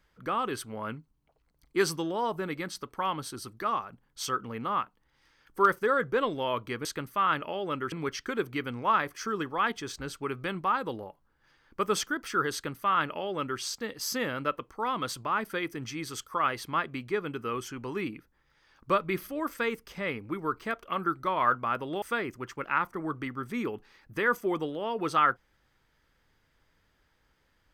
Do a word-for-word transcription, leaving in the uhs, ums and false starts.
God is one. Is the law then against the promises of God? Certainly not. For if there had been a law given to confine all under sin which could have given life, truly righteousness would have been by the law. But the Scripture has confined all under sin, that the promise by faith in Jesus Christ might be given to those who believe. But before faith came, we were kept under guard by the law of faith, which would afterward be revealed. Therefore the law was our